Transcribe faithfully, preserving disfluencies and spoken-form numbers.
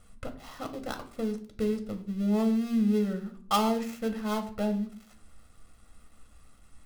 but held out for the space of one year. I should have been